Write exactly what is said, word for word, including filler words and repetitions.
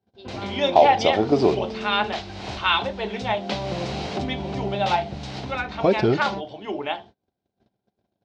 เรื่องแค่นี้หัวทานน่ะหาไม่เป็นหรือไงคุณมีผมอยู่เป็นอะไรคุณกำลังทำงานข้ามหัวผมอยู่นะ